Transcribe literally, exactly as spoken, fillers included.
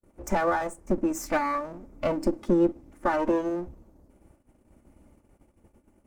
tell us to be strong and to keep fighting